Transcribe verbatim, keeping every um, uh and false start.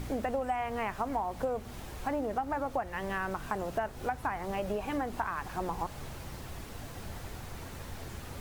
หนูจะดูแลยังไงอะคะหมอคือพอดีหนูต้องไปประกวดนางงามอะค่ะหนูจะรักษายังไงดีให้มันสะอาดค่ะหมอ